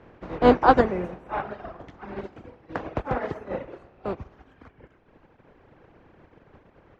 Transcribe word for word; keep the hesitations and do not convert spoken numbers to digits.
In other news. Oh.